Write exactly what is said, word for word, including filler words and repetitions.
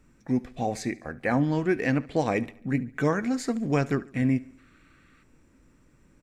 group policy are downloaded and applied regardless of whether any